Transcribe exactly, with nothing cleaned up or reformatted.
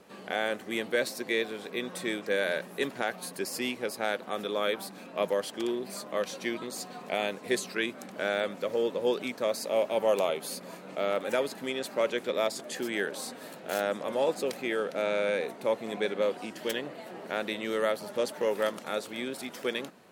And we investigated into the impact the sea has had on the lives of our schools, our students, and history, um, the whole the whole ethos of, of our lives. Um, and that was a Comenius project that lasted two years. Um, I'm also here uh, talking a bit about e-twinning and the new Erasmus Plus program, as we use e-twinning